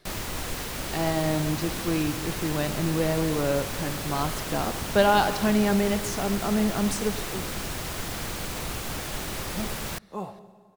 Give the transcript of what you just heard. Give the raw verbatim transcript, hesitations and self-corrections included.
And if we if we went anywhere, we were kind of masked up. But I, Tony, I mean, it's I'm, I mean, I'm sort of. Oh.